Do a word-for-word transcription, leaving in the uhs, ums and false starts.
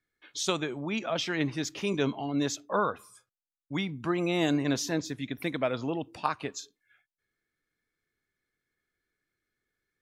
so that we usher in his kingdom on this earth. We bring in, in a sense, if you could think about it, as little pockets